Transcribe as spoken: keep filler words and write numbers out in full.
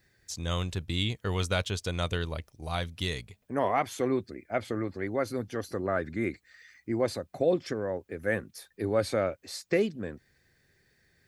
it's known to be, or was that just another like live gig? No, absolutely. Absolutely. It was not just a live gig. It was a cultural event. It was a statement.